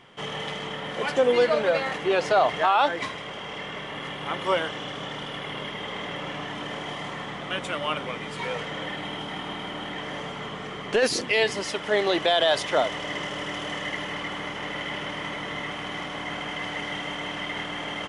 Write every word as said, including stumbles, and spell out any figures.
It's going to live in the D S L. Yeah, huh? I, I'm clear. I mentioned I wanted one of these together. This is a supremely badass truck.